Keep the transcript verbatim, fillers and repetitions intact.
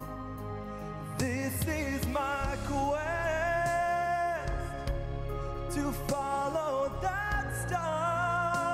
This is my quest to follow that star.